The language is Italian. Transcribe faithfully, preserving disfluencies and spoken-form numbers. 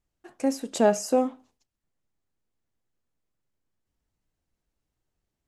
Che è successo?